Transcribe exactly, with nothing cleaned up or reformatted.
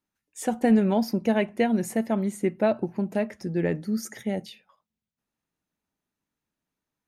Certainement son caractère ne s'affermissait pas au contact de la douce créature.